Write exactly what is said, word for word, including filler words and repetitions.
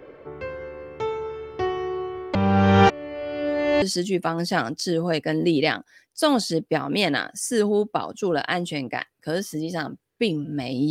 失去方向、智慧跟力量，纵使表面啊似乎保住了安全感，可是实际上并没